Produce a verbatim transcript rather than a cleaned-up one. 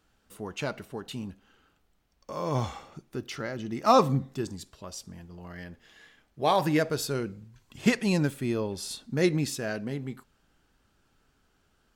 For chapter fourteen, oh, the tragedy of Disney's Plus Mandalorian. While the episode hit me in the feels, made me sad, made me